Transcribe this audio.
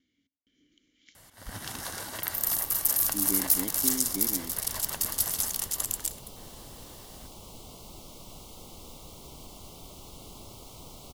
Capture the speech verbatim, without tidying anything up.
Горбатая гора.